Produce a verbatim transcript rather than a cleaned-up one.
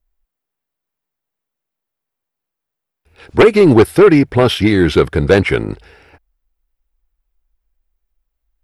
Breaking with thirty plus years of convention,